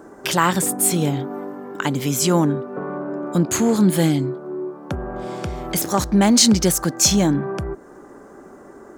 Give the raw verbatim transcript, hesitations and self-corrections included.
klares Ziel, eine Vision und puren Willen. Es braucht Menschen, die diskutieren,